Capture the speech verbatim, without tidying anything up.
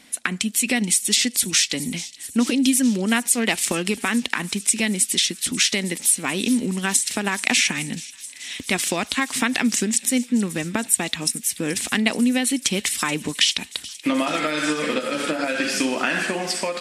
Antiziganistische Zustände. Noch in diesem Monat soll der Folgeband Antiziganistische Zustände zwei im Unrast Verlag erscheinen. Der Vortrag fand am fünfzehnten November zweitausendzwölf an der Universität Freiburg statt. Normalerweise oder öfter halte ich so Einführungsvorträge